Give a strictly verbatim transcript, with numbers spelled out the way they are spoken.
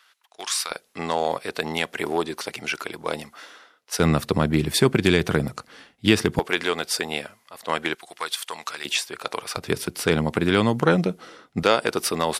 курса, но это не приводит к таким же колебаниям цен на автомобили. Все определяет рынок. Если по определенной цене автомобили покупать в том количестве, которое соответствует целям определенного бренда, да, эта цена устойчива.